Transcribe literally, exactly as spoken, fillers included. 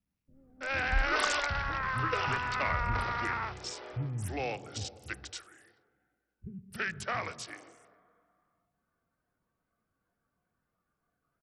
The time begins. Flawless victory. Fatality.